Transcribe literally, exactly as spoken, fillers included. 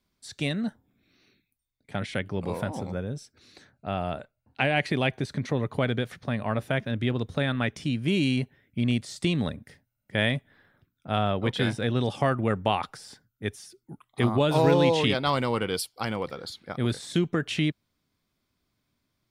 skin. Counter-Strike Global oh. Offensive, that is. Uh, I actually like this controller quite a bit for playing Artifact, and to be able to play on my T V, you need Steam Link, okay? Uh, which okay. is a little hardware box. It's It uh, was oh, really cheap. Yeah, now I know what it is. I know what that is. Yeah, it okay. was super cheap.